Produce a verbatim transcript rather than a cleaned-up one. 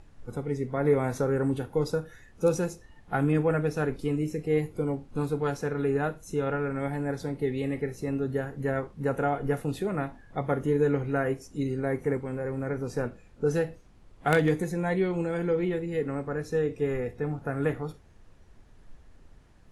puestos principales y van a desarrollar muchas cosas. Entonces a mí me pone a pensar, ¿quién dice que esto no, no se puede hacer realidad si ahora la nueva generación que viene creciendo ya ya ya, traba, ya funciona a partir de los likes y dislikes que le pueden dar en una red social? Entonces, a ver, yo este escenario una vez lo vi, yo dije, no me parece que estemos tan lejos.